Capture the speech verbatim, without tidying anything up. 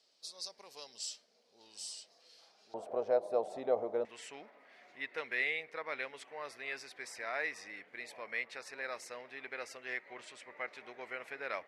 Nós aprovamos os, os projetos de auxílio ao Rio Grande do Sul e também trabalhamos com as linhas especiais e principalmente a aceleração de liberação de recursos por parte do governo federal.